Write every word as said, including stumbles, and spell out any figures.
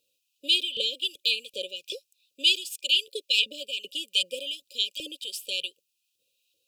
మీరు లాగిన్ అయిన తర్వాత మీరు స్క్రీన్కు పైభాగానికి దగ్గరలో ఖాతాను చూస్తారు.